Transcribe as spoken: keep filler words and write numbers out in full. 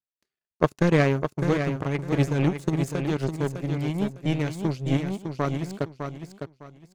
Повторяю, Повторяю, в этом проекте резолюции не содержится обвинений или осуждений в адрес как в адрес как в адрес